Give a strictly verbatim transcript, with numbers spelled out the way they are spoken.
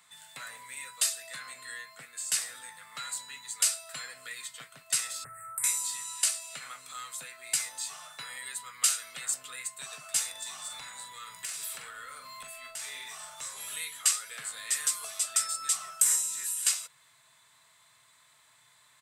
Like me, but they got me gripping the ceiling, and my speakers not cutting bass, drunk condition. Itching, in my palms they be itching. Where is my mind misplaced through the glitches? Niggas want me for her up if you with it. Oh, click hard as an amber, you listening, you bitches.